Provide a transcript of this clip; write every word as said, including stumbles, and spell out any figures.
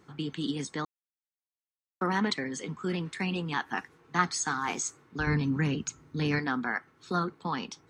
B P E has built parameters including training epoch, batch size, learning rate, layer number, float point,